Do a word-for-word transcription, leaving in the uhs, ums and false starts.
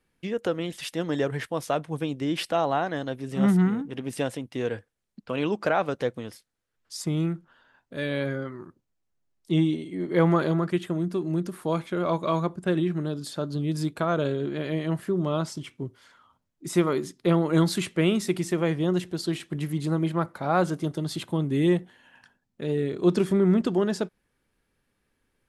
E também esse sistema, ele era o responsável por vender e instalar, né, na vizinhança, Uhum, na vizinhança inteira. Então ele lucrava até com isso. sim. É, e é uma, é uma crítica muito, muito forte ao, ao capitalismo, né, dos Estados Unidos. E, cara, é, é é um filmaço, tipo. E você vai, é um, é um suspense que você vai vendo as pessoas, tipo, dividindo a mesma casa, tentando se esconder. É, outro filme muito bom nessa